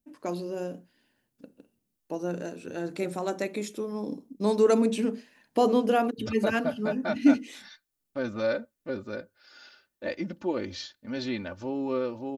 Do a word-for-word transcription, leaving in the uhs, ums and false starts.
por causa da. Pode, a- a- quem fala até que isto não, não dura muitos. Pode não durar muitos mais anos, não é? Pois é, pois é. É, e depois, imagina, vou, eh, vou